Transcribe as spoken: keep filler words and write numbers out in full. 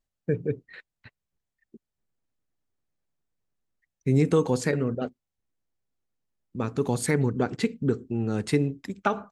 Hình như tôi có xem một đoạn mà tôi có xem một đoạn trích được ờ, trên TikTok